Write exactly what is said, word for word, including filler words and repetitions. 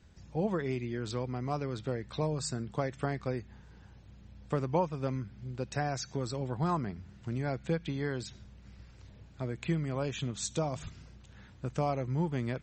over eighty years old. My mother was very close, and quite frankly, for the both of them, the task was overwhelming. When you have fifty years of accumulation of stuff, the thought of moving it